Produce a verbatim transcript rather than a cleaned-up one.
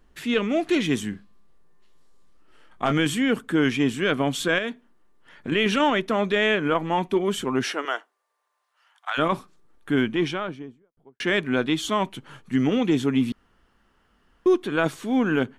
firent monter Jésus. À mesure que Jésus avançait, les gens étendaient leurs manteaux sur le chemin. Alors que déjà Jésus approchait de la descente du mont des Oliviers, toute la foule